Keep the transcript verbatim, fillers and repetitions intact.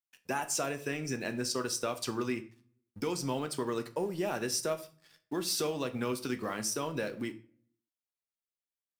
that side of things and, and this sort of stuff to really, those moments where we're like, oh yeah, this stuff, we're so like nose to the grindstone that we,